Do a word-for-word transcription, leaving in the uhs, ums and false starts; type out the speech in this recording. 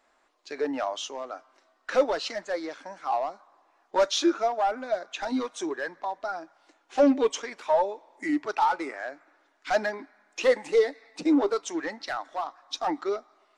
这个鸟说了，可我现在也很好啊，我吃喝玩乐全有主人包办，风不吹头，雨不打脸，还能天天听我的主人讲话唱歌，